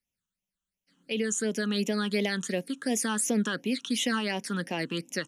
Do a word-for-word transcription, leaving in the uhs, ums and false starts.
Elazığ'da meydana gelen trafik kazasında bir kişi hayatını kaybetti.